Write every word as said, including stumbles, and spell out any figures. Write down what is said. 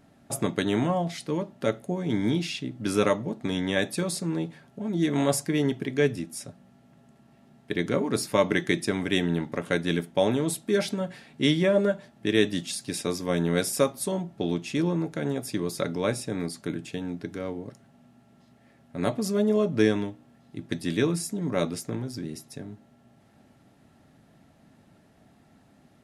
ясно понимал, что вот такой нищий, безработный и неотесанный он ей в Москве не пригодится. Переговоры с фабрикой тем временем проходили вполне успешно, и Яна, периодически созваниваясь с отцом, получила, наконец, его согласие на заключение договора. Она позвонила Дэну и поделилась с ним радостным известием.